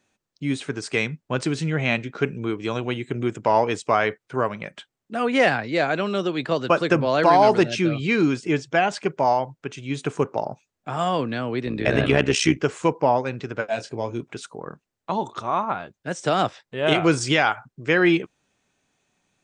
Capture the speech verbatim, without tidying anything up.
used for this game. Once it was in your hand, you couldn't move. The only way you can move the ball is by throwing it. No, yeah, yeah. I don't know that we called it but flicker ball. But the ball that, that you though. used, it was basketball, but you used a football. Oh, no, we didn't do and that. And then you had to shoot the football into the basketball hoop to score. Oh, God. That's tough. Yeah. It was, yeah, very...